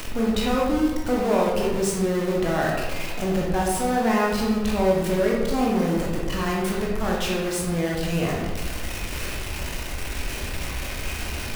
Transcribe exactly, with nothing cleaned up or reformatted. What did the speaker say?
When Toby awoke, it was nearly dark, and the bustle around him told very plainly that the time for departure was near at hand.